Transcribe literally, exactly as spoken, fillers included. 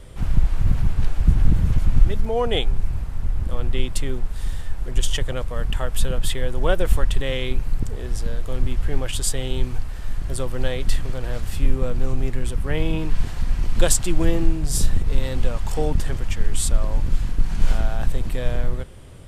Mid-morning on day two. We're just checking up our tarp setups here. The weather for today is uh, going to be pretty much the same as overnight. We're going to have a few uh, millimeters of rain, gusty winds, and uh, cold temperatures. So uh, I think uh, we're going to